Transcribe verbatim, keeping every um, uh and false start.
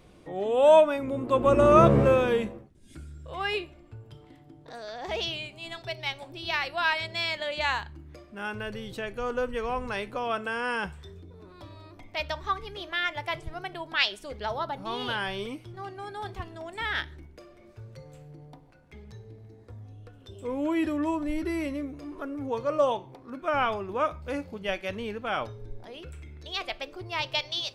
โอ้แมงมุมตัวเบลอเลยอุ้ยเอ้ยนี่ต้องเป็นแมงมุมที่ยายว่าแน่ๆเลยอะนานนาดีชายก็เริ่มจากห้องไหนก่อนนะแต่ตรงห้องที่มีม่านแล้วกันฉันว่ามันดูใหม่สุดแล้วว่าบันนี่ห้องไหนนู่นนู่นนู่นทางนู้นน่ะอุ้ยดูรูปนี้ดินี่มันหัวกะโหลกหรือเปล่าหรือว่าเอ๊ะคุณยายแกนนี่หรือเปล่าเอ้ยนี่อาจจะเป็นคุณยายแกนนี่